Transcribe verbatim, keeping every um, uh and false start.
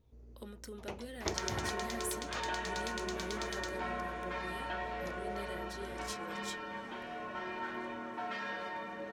Omutumba gw'erangi ya kinyaatsi guri enyuma y'omwanya ogw'erangi ya kinekye.